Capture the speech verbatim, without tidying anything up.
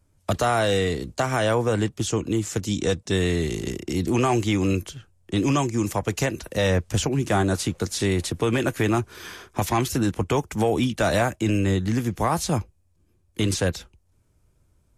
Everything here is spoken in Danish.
Og der, øh, der har jeg jo været lidt besundelig, fordi at øh, et unavngivet, en unavngiven fabrikant af personhygiejneartikler til, til både mænd og kvinder har fremstillet et produkt, hvor i der er en øh, lille vibrator indsat.